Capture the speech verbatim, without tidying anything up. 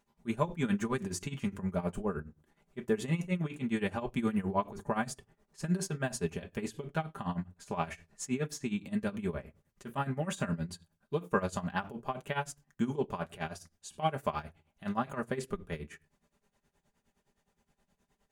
We hope you enjoyed this teaching from God's Word. If there's anything we can do to help you in your walk with Christ, send us a message at facebook.com slash CFCNWA. To find more sermons, look for us on Apple Podcasts, Google Podcasts, Spotify, and like our Facebook page.